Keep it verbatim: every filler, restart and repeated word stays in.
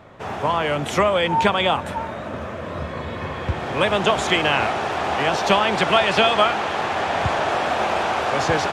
Bayern throw-in coming up. Lewandowski now. He has time to play it over. This is